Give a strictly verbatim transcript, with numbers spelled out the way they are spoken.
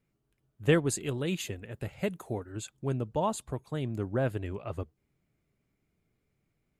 There was elation at the headquarters when the boss proclaimed the revenue of a